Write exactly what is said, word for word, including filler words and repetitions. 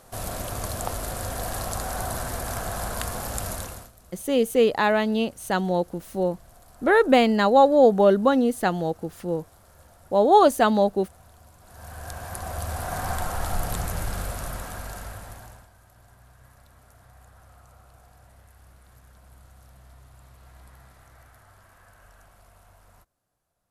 Seesei ara nye Samuel Kufuor. Berbɛn na wɔwoo bɔɔlbɔnyi Samuel Kufuor. Wɔwoo Samuel Kufuor